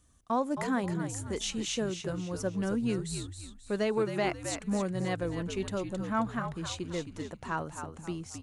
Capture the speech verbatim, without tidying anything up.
All the kindness that she showed them was of no use, for they were vexed more than ever when she told them how happy she lived at the palace of the Beast.